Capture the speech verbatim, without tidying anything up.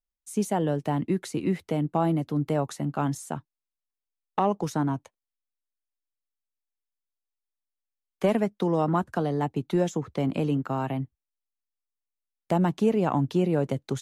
sisällöltään yksi yhteen painetun teoksen kanssa. Alkusanat. Tervetuloa matkalle läpi työsuhteen elinkaaren. Tämä kirja on kirjoitettu